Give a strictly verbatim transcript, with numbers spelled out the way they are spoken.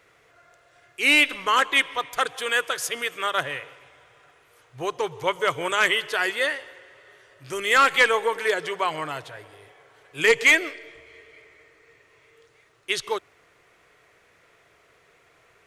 ईंट माटी पत्थर चुने तक सीमित न रहे, वो तो भव्य होना ही चाहिए, दुनिया के लोगों के लिए अजूबा होना चाहिए। लेकिन इसको